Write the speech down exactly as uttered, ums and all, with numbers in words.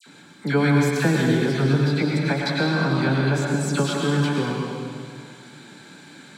Going steady is a limiting factor on the adolescent social ritual.